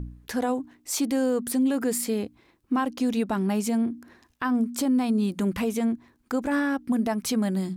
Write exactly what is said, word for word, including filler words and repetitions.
बोथोराव सिदोबजों लोगोसे मारक्युरि बांनायजों आं चेन्नाईनि दुंथाइजों गोब्राब मोन्दांथि मोनो।